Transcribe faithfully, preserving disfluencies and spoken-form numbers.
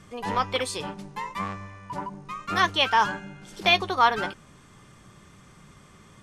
に決まってるし。なあ、ケイタ。聞きたいことがあるんだけど。